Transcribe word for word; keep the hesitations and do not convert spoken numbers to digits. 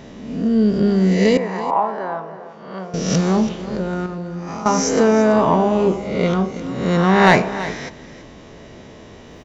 mm, you know, all the, you know, um, faster, all, you know, you know, like